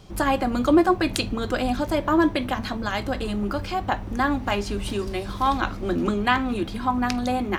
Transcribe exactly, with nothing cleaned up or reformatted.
ใจแต่มึงก็ไม่ต้องไปจิกมือตัวเองเข้าใจป้ามันเป็นการทำร้ายตัวเองมึงก็แค่แบบนั่งไปชิวๆในห้องอ่ะเหมือนมึงนั่งอยู่ที่ห้องนั่งเล่นน่ะ